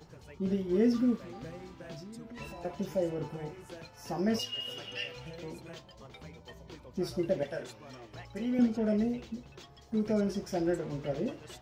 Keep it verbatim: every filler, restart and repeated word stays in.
ఇది age group thirty five వరకు సమ్మెస్ తీసుకుంటే బెటర్. ప్రీమియం కూడా టూ థౌజండ్ సిక్స్ హండ్రెడ్ ఉంటుంది.